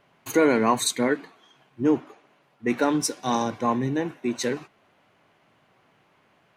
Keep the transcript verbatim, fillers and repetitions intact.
After a rough start, Nuke becomes a dominant pitcher.